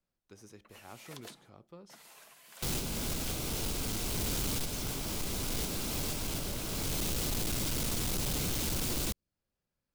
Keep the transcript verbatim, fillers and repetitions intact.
Das ist echt Beherrschung des Körpers.